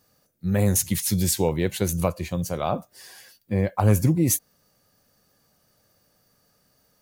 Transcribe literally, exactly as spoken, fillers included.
męski w cudzysłowie przez dwa tysiące lat, ale z drugiej strony